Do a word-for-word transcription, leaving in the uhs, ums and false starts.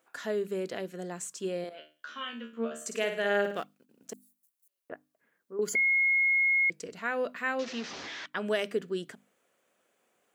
COVID over the last year kind of brought us together, but we're also how how do you and where could we